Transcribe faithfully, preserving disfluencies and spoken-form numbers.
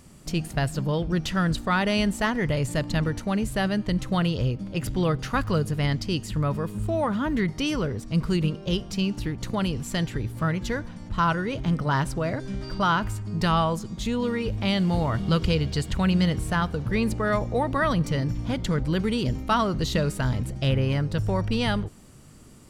Teaks Festival returns Friday and Saturday, September twenty-seventh and twenty-eighth. Explore truckloads of antiques from over four hundred dealers, including eighteenth through twentieth century furniture, pottery and glassware, clocks, dolls, jewelry, and more. Located just twenty minutes south of Greensboro or Burlington, head toward Liberty and follow the show signs, eight a.m. to four p.m.